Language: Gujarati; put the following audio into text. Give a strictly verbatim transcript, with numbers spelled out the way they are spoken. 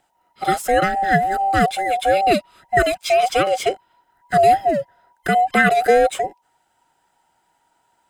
રસોડામાં લંબા છોડ જોઈને મને ચીડ ચડે છે અને હું કંટાળી ગયો છું.